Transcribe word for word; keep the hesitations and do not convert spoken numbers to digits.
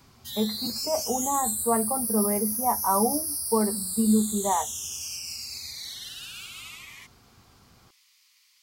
Existe una actual controversia aún por dilucidar.